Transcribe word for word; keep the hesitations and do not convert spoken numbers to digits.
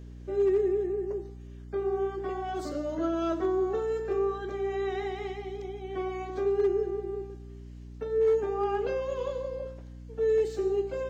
Reconnaître, tu, tu, alors, du